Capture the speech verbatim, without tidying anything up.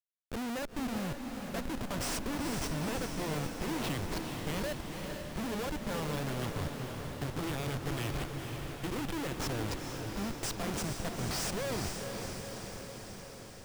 I mean, that can be, that can be serious medical issues, can it? I mean, what if now I'm over? Complete out information. The internet says, eat spicy pepper slow.